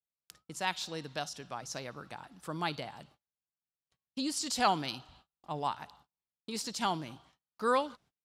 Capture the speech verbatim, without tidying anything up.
It's actually the best advice I ever got from my dad. He used to tell me a lot. He used to tell me, girl,